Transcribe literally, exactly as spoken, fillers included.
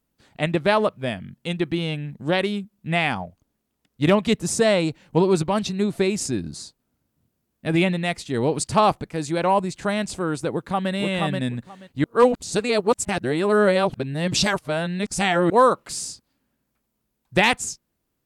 and develop them into being ready now. You don't get to say, well, it was a bunch of new faces at the end of next year. Well, it was tough because you had all these transfers that were coming in, we're coming, and we're coming. You're city what's that? Works. That's